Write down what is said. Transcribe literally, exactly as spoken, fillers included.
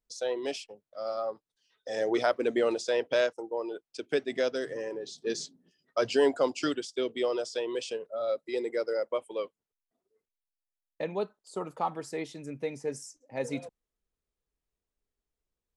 same mission. Um, and we happen to be on the same path and going to, to Pitt together. And it's, it's a dream come true to still be on that same mission, uh, being together at Buffalo. And what sort of conversations and things has, has he